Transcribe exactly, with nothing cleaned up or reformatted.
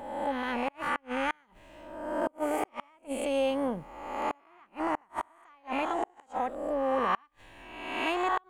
มาไม่ทันเนี่ยกูรู้สึกแย่จริงๆอยากให้มึงเข้าใจแล้วไม่ต้องประชดกูหรือไม่ไม่ต้อง